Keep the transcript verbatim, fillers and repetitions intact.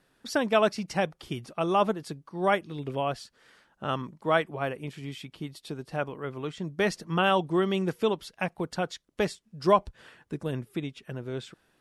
Samsung Galaxy Tab Kids. I love it. It's a great little device. Um, great way to introduce your kids to the tablet revolution. Best male grooming, the Philips Aqua Touch. Best drop, the Glenfiddich Anniversary.